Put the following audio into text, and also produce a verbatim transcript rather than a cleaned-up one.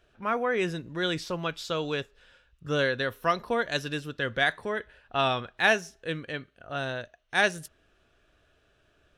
My worry isn't really so much so with their their front court as it is with their back court. Um, as uh, as it's